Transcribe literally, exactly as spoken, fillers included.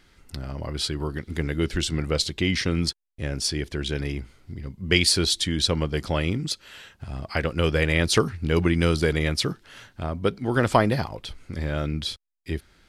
Um, obviously, we're going to go through some investigations and see if there's any you know, basis to some of the claims. Uh, I don't know that answer. Nobody knows that answer, uh, but we're going to find out. And if